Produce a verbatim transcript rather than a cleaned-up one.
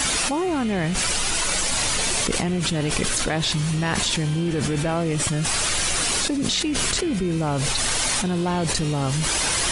Why on earth? The energetic expression matched her mood of rebelliousness. Shouldn't she too be loved and allowed to love?